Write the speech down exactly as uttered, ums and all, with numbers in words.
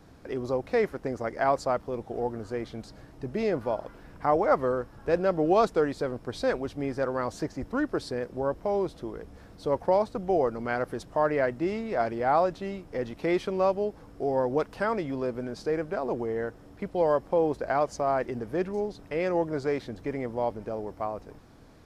It was okay for things like outside political organizations to be involved. However, that number was thirty-seven percent, which means that around sixty-three percent were opposed to it. So across the board, no matter if it's party I D, ideology, education level, or what county you live in in the state of Delaware, people are opposed to outside individuals and organizations getting involved in Delaware politics.